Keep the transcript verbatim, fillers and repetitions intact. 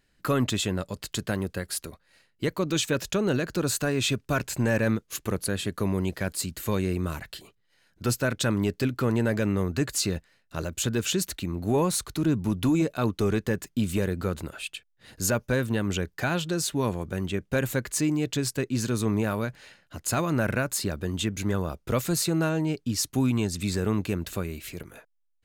kończy się na odczytaniu tekstu. Jako doświadczony lektor staje się partnerem w procesie komunikacji Twojej marki. Dostarczam nie tylko nienaganną dykcję, ale przede wszystkim głos, który buduje autorytet i wiarygodność. Zapewniam, że każde słowo będzie perfekcyjnie czyste i zrozumiałe, a cała narracja będzie brzmiała profesjonalnie i spójnie z wizerunkiem Twojej firmy.